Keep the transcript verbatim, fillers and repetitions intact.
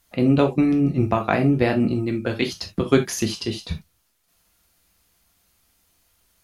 Änderungen in Bahrain werden in dem Bericht berücksichtigt.